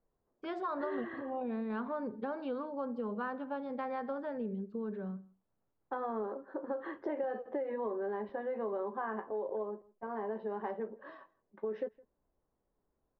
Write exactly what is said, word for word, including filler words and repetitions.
街上都没多人，然后然后你路过酒吧，就发现大家都在里面坐着。嗯，这个对于我们来说，这个文化，我我刚来的时候还是不是